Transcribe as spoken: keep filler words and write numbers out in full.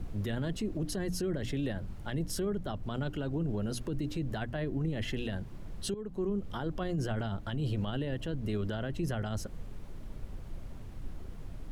ध्यानाची उंचाय चड आशिल्ल्यान आनी चड तापमानाक लागून वनस्पतीची दाटाय उणी आशिल्ल्यान चड करून आल्पायन झाडां आनी हिमालयाच्या देवदाराचीं झाडां आसात.